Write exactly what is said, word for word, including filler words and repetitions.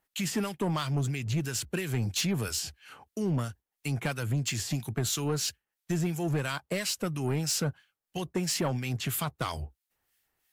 que, se não tomarmos medidas preventivas, uma em cada vinte e cinco pessoas desenvolverá esta doença potencialmente fatal.